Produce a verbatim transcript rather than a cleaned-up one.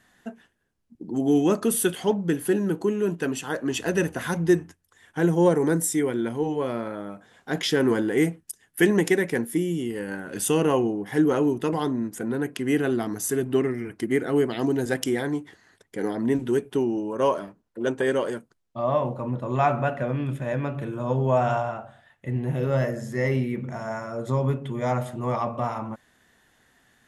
وجواه قصة حب. الفيلم كله انت مش ع... مش قادر تحدد هل هو رومانسي ولا هو اكشن ولا ايه. فيلم كده كان فيه آه، إثارة وحلو قوي. وطبعا الفنانة الكبيرة اللي مثلت دور كبير قوي مع منى زكي يعني، كانوا عاملين دويتو رائع. ولا انت ايه رأيك؟ اه، وكان مطلعك بقى كمان مفهمك اللي هو ان هو ازاي يبقى ظابط ويعرف ان هو يعبر عن